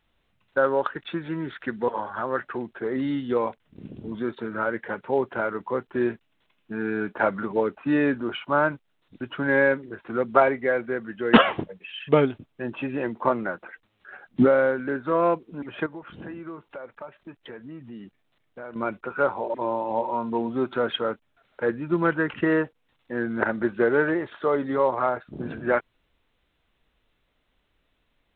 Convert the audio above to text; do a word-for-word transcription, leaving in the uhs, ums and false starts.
در واقع چیزی نیست که با همه توطئه‌ای یا وجود حرکت‌ها و تحرکات تبلیغاتی دشمن بتونه به اصطلاح برگرده به جای اولش. بله. این چیزی امکان نداره و لذا میشه گفت سیروس در فصل جدیدی در منطقه آن به وجود شد پدید اومده که هم به ضرر اسرائیلی ها هست.